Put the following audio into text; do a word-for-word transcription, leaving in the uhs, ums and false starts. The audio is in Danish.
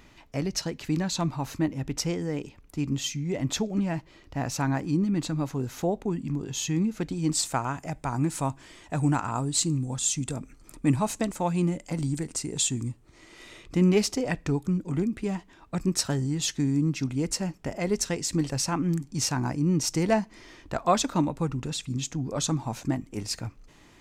Alle tre kvinder, som Hoffmann er betaget af. Det er den syge Antonia, der er sangerinde, men som har fået forbud imod at synge, fordi hendes far er bange for, at hun har arvet sin mors sygdom. Men Hoffmann får hende alligevel til at synge. Den næste er dukken Olympia, og den tredje skøen Giulietta, der alle tre smelter sammen i sangerinden Stella, der også kommer på Luthers vinstue, og som Hoffmann elsker.